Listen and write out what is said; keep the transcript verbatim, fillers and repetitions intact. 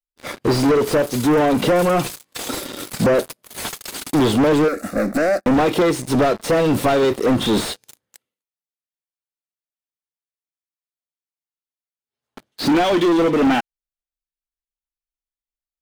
This is a little tough to do on camera, but you just measure it like that. In my case, it's about ten and five eighths inches. So now we do a little bit of math.